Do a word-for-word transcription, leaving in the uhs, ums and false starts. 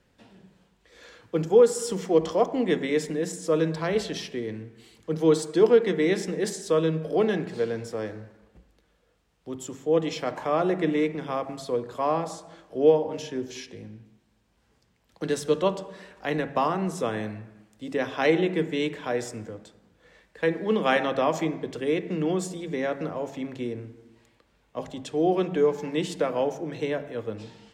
Und wo es zuvor trocken gewesen ist, sollen Teiche stehen. Und wo es dürre gewesen ist, sollen Brunnenquellen sein. Wo zuvor die Schakale gelegen haben, soll Gras, Rohr und Schilf stehen. Und es wird dort eine Bahn sein, die der heilige Weg heißen wird. Kein Unreiner darf ihn betreten, nur sie werden auf ihm gehen. Auch die Toren dürfen nicht darauf umherirren.